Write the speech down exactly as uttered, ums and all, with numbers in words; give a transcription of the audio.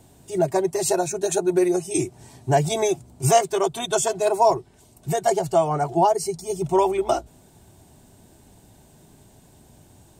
Τι, να κάνει τέσσερα σούτ έξω από την περιοχή, να γίνει δεύτερο, τρίτο center for. Δεν τα έχει αυτά ο Άρης. Ο Άρης εκεί έχει πρόβλημα